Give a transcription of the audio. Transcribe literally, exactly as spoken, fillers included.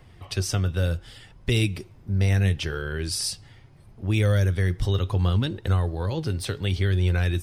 To some of the big managers, we are at a very political moment in our world, and certainly here in the United